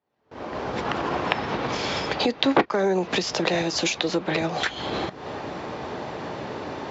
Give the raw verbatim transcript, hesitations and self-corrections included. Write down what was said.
ютуб каминг представляется, что заболел.